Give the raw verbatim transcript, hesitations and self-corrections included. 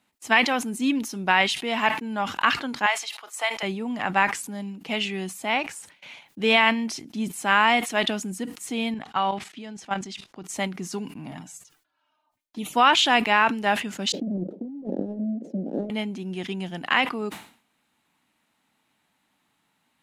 zweitausendsieben zum Beispiel hatten noch achtunddreißig Prozent der jungen Erwachsenen Casual Sex, während die Zahl zweitausendsiebzehn auf vierundzwanzig Prozent gesunken ist. Die Forscher gaben dafür verschiedene Gründe, zum einen den geringeren Alkohol